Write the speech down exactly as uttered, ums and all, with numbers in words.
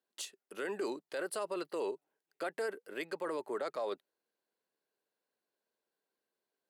రెండు తెరచాపలతో కటర్ రిగ్ పొడవు కూడా కావచ్చు.